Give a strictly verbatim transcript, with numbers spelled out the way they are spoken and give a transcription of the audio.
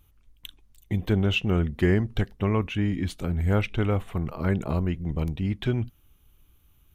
International Game Technology ist ein Hersteller von einarmigen Banditen.